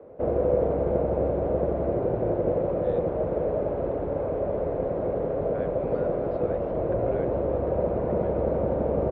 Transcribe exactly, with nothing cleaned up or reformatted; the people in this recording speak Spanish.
A ver, vamos a dar una suavecita para ver si pasa por lo menos.